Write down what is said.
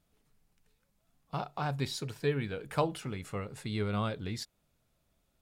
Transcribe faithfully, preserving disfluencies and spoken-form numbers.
I, I have this sort of theory that culturally, for for you and I at least,